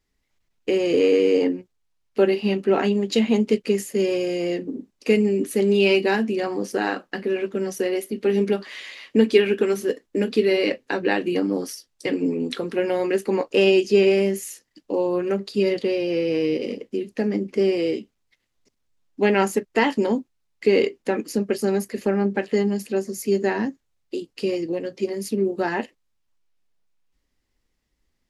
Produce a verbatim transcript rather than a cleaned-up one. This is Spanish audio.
Eh, por ejemplo, hay mucha gente que se, que n- se niega, digamos, a, a querer reconocer esto. Y, por ejemplo, no quiere reconocer, no quiere hablar, digamos, en- con pronombres como ellas, o no quiere directamente, bueno, aceptar, ¿no? Que tam- son personas que forman parte de nuestra sociedad y que, bueno, tienen su lugar.